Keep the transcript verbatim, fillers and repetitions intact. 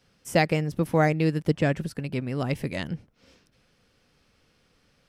seconds before I knew that the judge was going to give me life again.